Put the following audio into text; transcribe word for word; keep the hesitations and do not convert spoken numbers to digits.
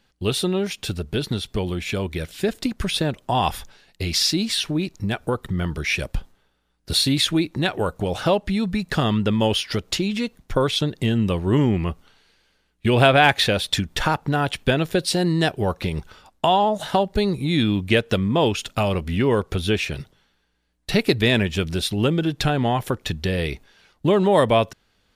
Listeners to the Business Builder Show get fifty percent off a C-Suite Network membership. The C-Suite Network will help you become the most strategic person in the room. You'll have access to top-notch benefits and networking, all helping you get the most out of your position. Take advantage of this limited-time offer today. Learn more about